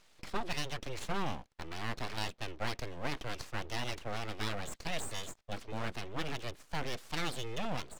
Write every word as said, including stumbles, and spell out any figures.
Before the age of control, America has been breaking records for daily coronavirus cases, with more than one hundred thirty thousand new ones